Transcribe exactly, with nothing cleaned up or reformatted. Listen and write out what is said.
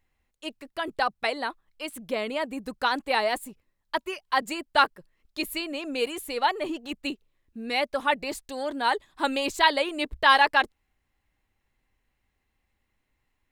ਇੱਕ ਘੰਟਾ ਪਹਿਲਾਂ ਇਸ ਗਹਿਣਿਆਂ ਦੀ ਦੁਕਾਨ 'ਤੇ ਆਇਆ ਸੀ ਅਤੇ ਅਜੇ ਤੱਕ ਕਿਸੇ ਨੇ ਮੇਰੀ ਸੇਵਾ ਨਹੀਂ ਕੀਤੀ। ਮੈਂ ਤੁਹਾਡੇ ਸਟੋਰ ਨਾਲ ਹਮੇਸ਼ਾ ਲਈ ਨਿਪਟਾਰਾ ਕਰ